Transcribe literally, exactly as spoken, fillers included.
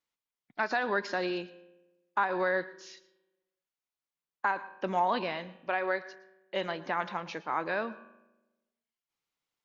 Outside of work study, I worked at the mall again, but I worked in like downtown Chicago.